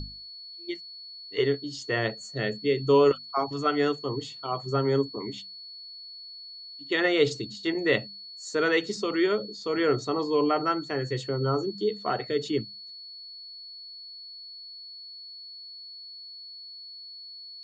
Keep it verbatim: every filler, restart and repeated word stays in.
İngiliz işte evet, evet. Bir, doğru. Hafızam yanıltmamış. Hafızam yanıltmamış. İki öne geçtik. Şimdi sıradaki soruyu soruyorum. Sana zorlardan bir tane seçmem lazım ki farkı açayım.